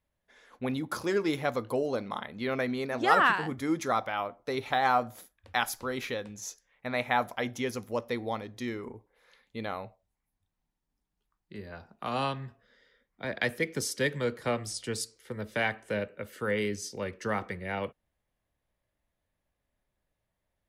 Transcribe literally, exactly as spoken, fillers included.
when you clearly have a goal in mind. You know what I mean? And yeah. a lot of people who do drop out, they have aspirations and they have ideas of what they want to do, you know? Yeah. Um, I, I think the stigma comes just from the fact that a phrase like dropping out